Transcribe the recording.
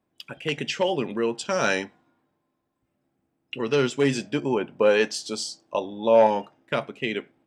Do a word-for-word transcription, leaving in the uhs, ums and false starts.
I can't control it in real time. Or there's ways to do it, but it's just a long, complicated